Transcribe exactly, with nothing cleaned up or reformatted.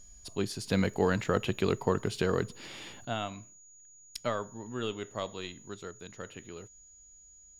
possibly systemic or intra-articular corticosteroids. Um, or really, we'd probably reserve the intra-articular